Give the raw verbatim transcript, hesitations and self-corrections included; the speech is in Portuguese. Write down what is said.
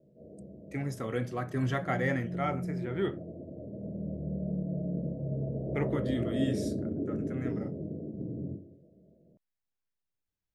Tem um restaurante lá que tem um jacaré na entrada, não sei se você já viu. Crocodilo, isso, cara. Tô tentando lembrar.